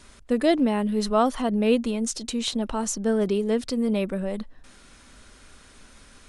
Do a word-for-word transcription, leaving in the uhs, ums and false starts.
The good man whose wealth had made the institution a possibility lived in the neighborhood.